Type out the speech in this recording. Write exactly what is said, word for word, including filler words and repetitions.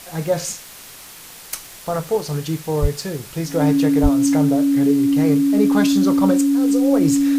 I guess, final thoughts on the G four oh two. Please go ahead, check it out on scan dot co dot U K. And any questions or comments, as always,